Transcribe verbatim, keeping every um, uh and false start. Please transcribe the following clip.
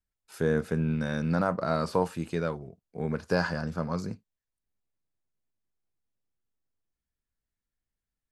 في في ان ان انا ابقى صافي كده و- ومرتاح، يعني فاهم قصدي.